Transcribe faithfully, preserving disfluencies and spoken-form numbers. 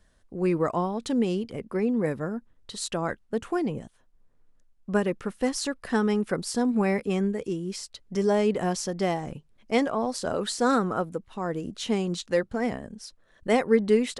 We were all to meet at Green River to start the twentieth. But a professor coming from somewhere in the east delayed us a day, and also some of the party changed their plans. That reduced